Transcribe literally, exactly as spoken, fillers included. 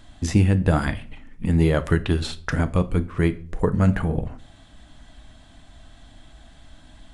He had died in the effort to strap up a great portmanteau.